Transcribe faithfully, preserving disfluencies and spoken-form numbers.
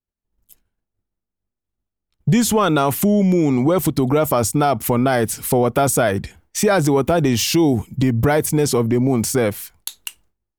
Dis one na full moon wey photographer snap for night for water side. See as the water dey show the brightness of the moon sef.